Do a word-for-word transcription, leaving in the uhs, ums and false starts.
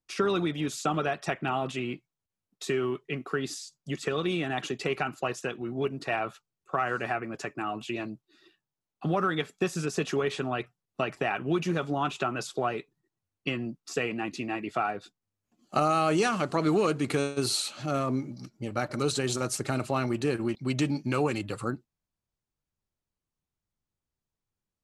surely we've used some of that technology to increase utility and actually take on flights that we wouldn't have prior to having the technology. And I'm wondering if this is a situation like like that. Would you have launched on this flight in, say, nineteen ninety-five? Uh, yeah, I probably would, because um, you know, back in those days, that's the kind of flying we did. We we didn't know any different.